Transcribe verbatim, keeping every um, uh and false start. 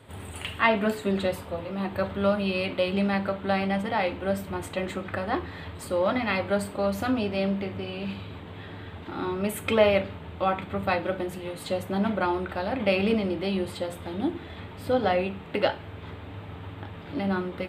Eyebrows fill చేసుకోవాలి. మేకప్లో ఏ daily మేకప్లో అయినా సరే ఐబ్రోస్ మస్ట్ అండ్ షుడ్ కదా. సో నేను ఐబ్రోస్ కోసం ఇదేంటిది miss Claire water proof eyebrow pencil use చేస్తున్నాను, బ్రౌన్ కలర్. డైలీ నేను ఇదే యూస్ చేస్తాను. సో లైట్గా నేను అంతే